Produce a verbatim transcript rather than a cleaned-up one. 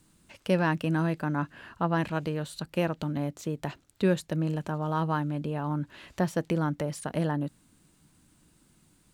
keväänkin aikana Avainradiossa kertoneet siitä työstä, millä tavalla Avainmedia on tässä tilanteessa elänyt.